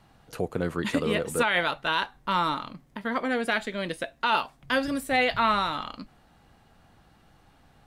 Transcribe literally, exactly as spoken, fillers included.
talking over each other yeah, a little bit. Sorry about that. Um, I forgot what I was actually going to say. Oh, I was going to say, um,